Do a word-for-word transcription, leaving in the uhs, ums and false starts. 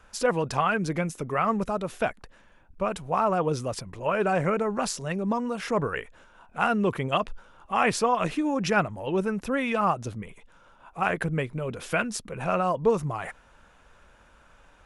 several times against the ground without effect, but while I was thus employed I heard a rustling among the shrubbery, and looking up, I saw a huge animal within three yards of me. I could make no defence, but held out both my